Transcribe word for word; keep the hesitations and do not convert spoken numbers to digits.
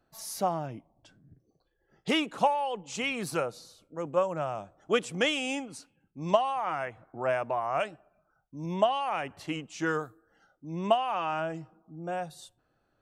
sight. He called Jesus Rabboni, which means my rabbi, my teacher, my master.